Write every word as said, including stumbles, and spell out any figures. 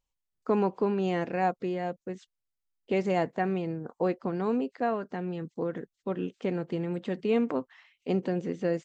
como comida rápida, pues que sea también o económica o también por, por el que no tiene mucho tiempo. Entonces es